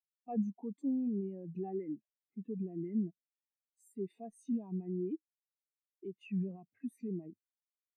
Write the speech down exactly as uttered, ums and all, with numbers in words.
pas du coton, mais euh, de la laine, plutôt de la laine. C'est facile à manier et tu verras plus les mailles.